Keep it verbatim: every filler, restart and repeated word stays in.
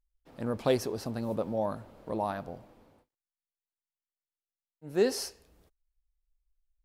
and replace it with something a little bit more reliable. This